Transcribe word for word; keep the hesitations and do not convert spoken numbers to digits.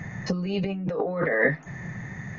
to leaving the Order.